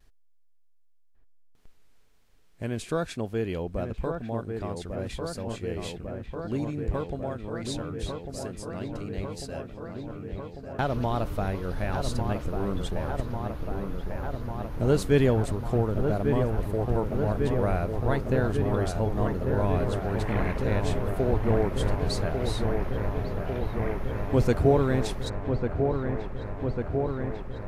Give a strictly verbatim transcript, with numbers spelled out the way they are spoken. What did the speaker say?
An instructional video by the Purple Martin Conservation Association, leading Purple Martin research since nineteen eighty-seven. How to modify your house to make the rooms larger. Now this video was recorded about a month before Purple Martin's arrived. Right there is where he's holding onto the rods, where he's going to attach four doors to this house. With a quarter inch, with a quarter inch, with a quarter inch.